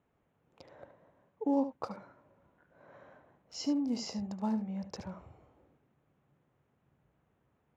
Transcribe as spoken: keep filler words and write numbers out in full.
окко семьдесят два метра